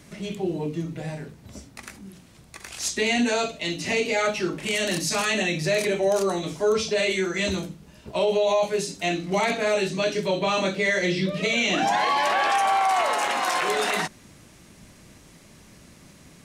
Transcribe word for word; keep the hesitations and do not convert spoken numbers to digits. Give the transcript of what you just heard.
people will do better. Stand up and take out your pen and sign an executive order on the first day you're in the Oval Office and wipe out as much of Obamacare as you can.